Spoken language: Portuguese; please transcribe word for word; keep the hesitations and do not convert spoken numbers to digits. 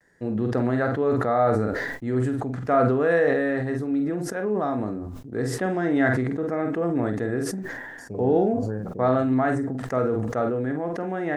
do tamanho da tua casa. E hoje o computador é, é resumido em um celular, mano. Desse tamanho aqui que tu tá na tua mão, entendeu? Sim, ou, falando mais em computador, computador mesmo, olha o tamanho